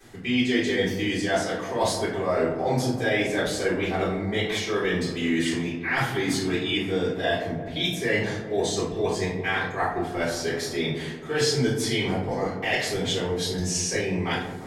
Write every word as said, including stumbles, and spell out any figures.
For B J J enthusiasts across the globe, on today's episode we had a mixture of interviews from the athletes who are either there competing or supporting at Grapple Fest sixteen. Chris and the team have put on an excellent show with some insane math